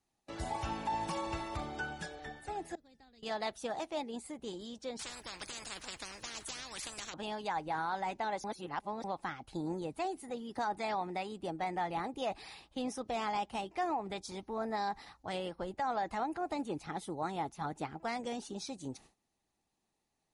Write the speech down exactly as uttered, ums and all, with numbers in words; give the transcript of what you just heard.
再次回到了有 Live Show F M 零四点一正声广播电台，陪同大家，我是你的好朋友瑶瑶，来到了许拉风或法庭，也再一次的预告，在我们的一点半到两点，hin苏贝亚来开杠。我们的直播呢，我也回到了台湾高等检察署王亚乔检察官跟刑事警察。